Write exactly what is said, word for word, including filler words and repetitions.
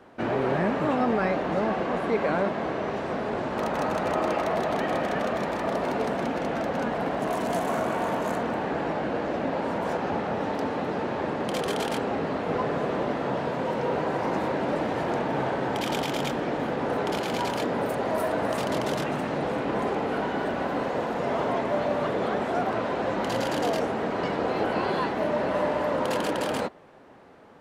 Come on, mate. No, off you go.